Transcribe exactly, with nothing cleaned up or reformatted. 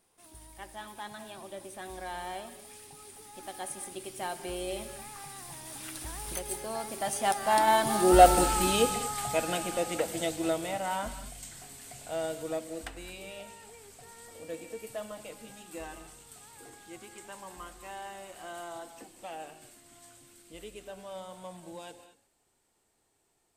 Kacang tanah yang udah disangrai, kita kasih sedikit cabai. Udah gitu kita siapkan gula putih karena kita tidak punya gula merah. Uh, gula putih. Udah gitu kita pakai vinegar. Jadi kita memakai uh, cuka. Jadi kita membuat